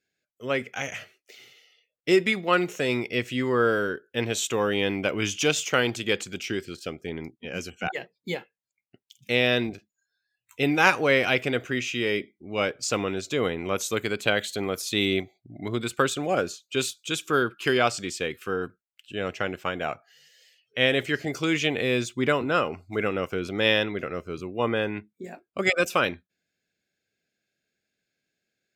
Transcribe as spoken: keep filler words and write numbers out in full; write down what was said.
like, I, it'd be one thing if you were an historian that was just trying to get to the truth of something as a fact. Yeah, yeah. And in that way, I can appreciate what someone is doing. Let's look at the text and let's see who this person was, just just for curiosity's sake, for, you know, trying to find out. And if your conclusion is, we don't know, we don't know if it was a man, we don't know if it was a woman. Yeah. Okay, that's fine.